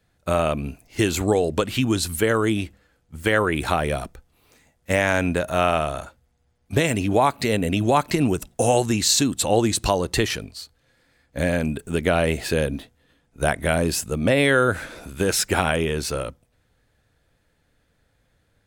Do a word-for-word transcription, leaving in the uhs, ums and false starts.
um, his role, but he was very, very high up. And, uh, man, he walked in, and he walked in with all these suits, all these politicians. And the guy said, that guy's the mayor. This guy is a